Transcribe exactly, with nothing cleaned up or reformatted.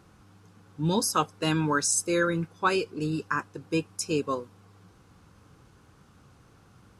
Most of them were staring quietly at the big table.